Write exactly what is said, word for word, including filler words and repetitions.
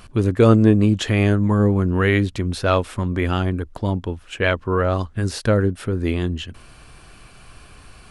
With a gun in each hand, Merwin raised himself from behind a clump of chaparral and started for the engine.